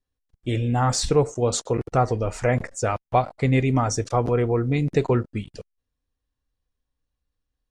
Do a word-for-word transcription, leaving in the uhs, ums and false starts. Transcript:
Il nastro fu ascoltato da Frank Zappa che ne rimase favorevolmente colpito.